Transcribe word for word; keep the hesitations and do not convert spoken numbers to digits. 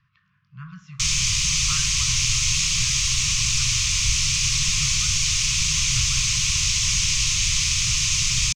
Numbers you